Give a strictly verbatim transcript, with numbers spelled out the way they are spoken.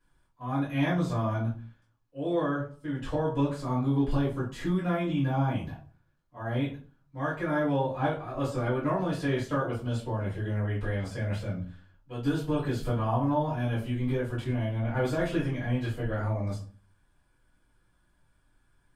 on Amazon or through Tor Books on Google Play for two ninety-nine. All right, Mark and I will. I, I listen. I would normally say start with Mistborn if you're going to read Brandon Sanderson, but this book is phenomenal, and if you can get it for two ninety-nine, I was actually thinking I need to figure out how long this.